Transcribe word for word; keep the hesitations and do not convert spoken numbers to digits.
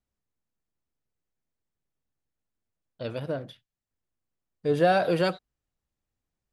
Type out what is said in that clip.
É verdade. Eu já, eu já,